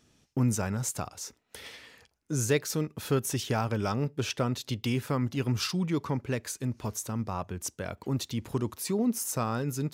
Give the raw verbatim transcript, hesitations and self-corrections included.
und seiner Stars. sechsundvierzig Jahre lang bestand die DEFA mit ihrem Studiokomplex in Potsdam-Babelsberg und die Produktionszahlen sind